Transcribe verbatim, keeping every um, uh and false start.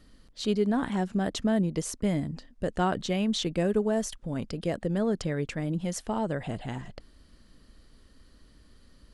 She did not have much money to spend, but thought James should go to West Point to get the military training his father had had.